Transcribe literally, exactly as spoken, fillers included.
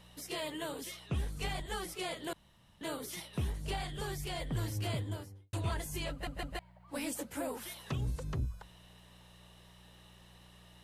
Get loose, get loose, get loose, loose, get loose, get loose, get loose. You wanna see a b b b? Well, here's the proof.